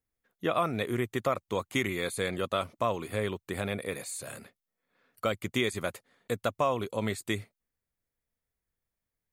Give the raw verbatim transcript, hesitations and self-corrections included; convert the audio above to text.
Ja Anne yritti tarttua kirjeeseen, jota Pauli heilutti hänen edessään. Kaikki tiesivät, että Pauli omisti